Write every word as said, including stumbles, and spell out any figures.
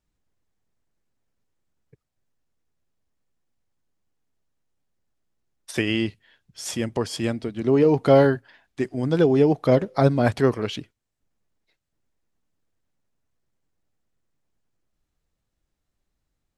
Sí, cien por ciento. Yo le voy a buscar, de una le voy a buscar al maestro Roshi.